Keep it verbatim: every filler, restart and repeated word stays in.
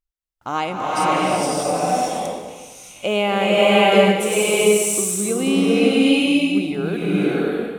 I am also bisexual. And it's really weird